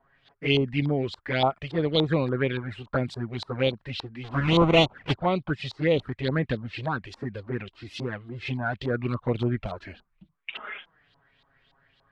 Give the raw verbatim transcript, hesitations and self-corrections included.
e di Mosca. Ti chiedo quali sono le vere risultanze di questo vertice di Ginevra e quanto ci si è effettivamente avvicinati, se davvero ci si è avvicinati ad un accordo di pace.